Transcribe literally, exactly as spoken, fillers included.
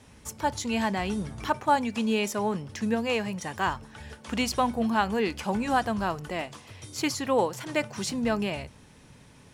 스팟 중의 하나인 파푸아뉴기니에서 온 두 명의 여행자가 브리즈번 공항을 경유하던 가운데 실수로 삼백구십 명의